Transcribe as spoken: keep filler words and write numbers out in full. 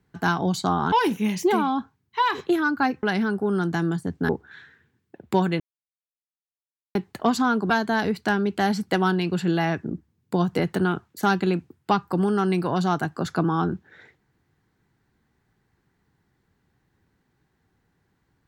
tää osaa. Oikeesti? Joo. Häh? Ihan kaikilla ihan kunnon tämmöistä, että pohdin, että osaanko päätää yhtään mitään ja sitten vaan niin kuin silleen pohti, että no saakeli pakko mun on niin kuin osata, koska mä oon